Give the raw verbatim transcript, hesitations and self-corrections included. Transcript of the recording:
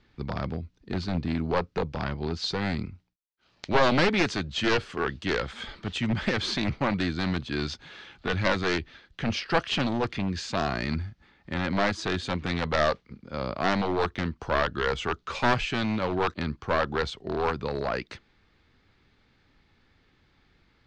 the Bible is indeed what the Bible is saying. Well, maybe it's a GIF or a GIF, but you may have seen one of these images that has a construction-looking sign, and it might say something about uh, I'm a work in progress, or caution, a work in progress, or the like.